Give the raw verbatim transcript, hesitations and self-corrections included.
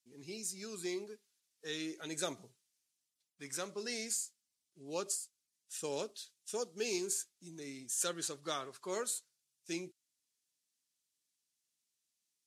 And he's using a, an example. The example is, what's thought? Thought means, in the service of God, of course, think